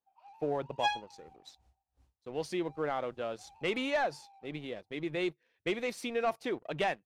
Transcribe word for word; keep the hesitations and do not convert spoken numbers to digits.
for the Buffalo Sabres. So we'll see what Granato does. Maybe he has. Maybe he has. Maybe they've, maybe they've seen enough too. Again,